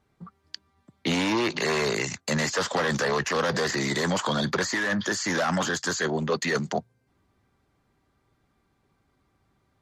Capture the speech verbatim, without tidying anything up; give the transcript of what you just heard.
y eh, en estas cuarenta y ocho horas decidiremos con el presidente si damos este segundo tiempo